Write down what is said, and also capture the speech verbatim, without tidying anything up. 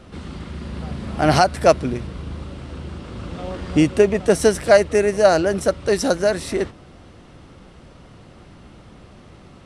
आणि हात कापले. इथं बी तसंच काहीतरी झालं आणि सत्तावीस हजार शेत